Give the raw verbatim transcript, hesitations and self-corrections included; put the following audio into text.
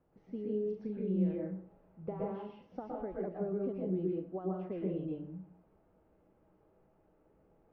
Series premiere, Dash suffered a broken rib while training.